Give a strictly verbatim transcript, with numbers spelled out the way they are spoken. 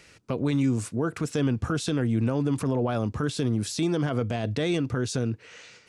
But when you've worked with them in person or you know them for a little while in person and you've seen them have a bad day in person,